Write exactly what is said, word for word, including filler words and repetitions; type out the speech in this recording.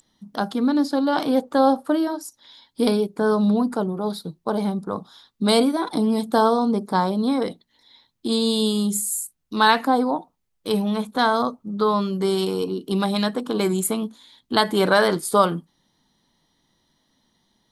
Aquí en Venezuela hay estados fríos y hay estados muy calurosos. Por ejemplo, Mérida es un estado donde cae nieve y s- Maracaibo es un estado donde, imagínate que le dicen la Tierra del Sol.